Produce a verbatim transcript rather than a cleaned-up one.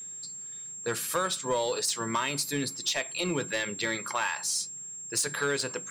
Their first role is to remind students to check in with them during class. This occurs at the